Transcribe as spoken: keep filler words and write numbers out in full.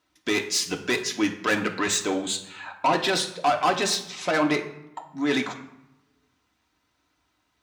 bits, the bits with Brenda Bristol's. I just, I, I just found it really